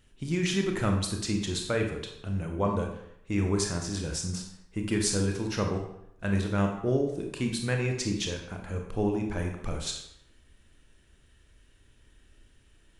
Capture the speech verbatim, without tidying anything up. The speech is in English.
He usually becomes the teacher's favourite, and no wonder. He always has his lessons, he gives her little trouble, and is about all that keeps many a teacher at her poorly paid post.